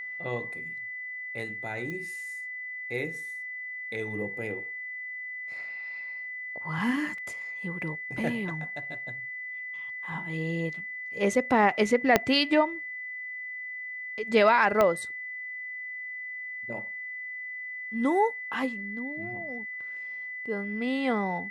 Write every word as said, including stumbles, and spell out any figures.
Ok. El país es europeo. ¿What? Europeo. A ver, ese, pa- ese platillo lleva arroz. No, No, ay, no. no. Dios mío.